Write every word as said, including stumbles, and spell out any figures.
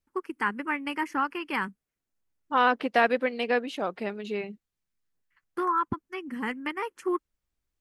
आपको किताबें पढ़ने का शौक है क्या? हाँ, किताबें पढ़ने का भी शौक है मुझे। तो आप अपने घर में ना एक छोटा